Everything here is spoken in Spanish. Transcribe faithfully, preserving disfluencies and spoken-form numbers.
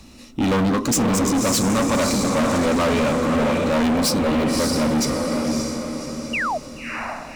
Y lo único que se necesita es una para que te pueda cambiar la vida, como ya vimos en la película Clarissa.